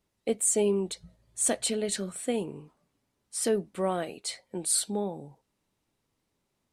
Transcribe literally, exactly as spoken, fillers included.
It seemed such a little thing, so bright and small.